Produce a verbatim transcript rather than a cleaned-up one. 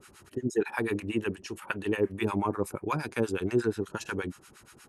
ف ف تنزل حاجة جديدة بتشوف حد لعب بيها مرّة ف وهكذا، نزلت الخشبة